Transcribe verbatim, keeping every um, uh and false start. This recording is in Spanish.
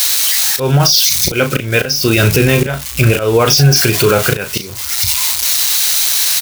Thomas fue la primera estudiante negra en graduarse en escritura creativa.